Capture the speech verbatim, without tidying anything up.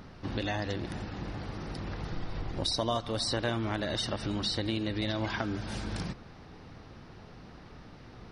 رب العالمين، والصلاة والسلام على أشرف المرسلين نبينا محمد